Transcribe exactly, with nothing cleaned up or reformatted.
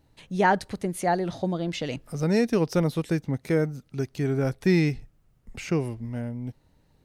יעד פוטנציאלי לחומרים שלי. אז אני הייתי רוצה לנסות להתמקד, כי לדעתי, שוב,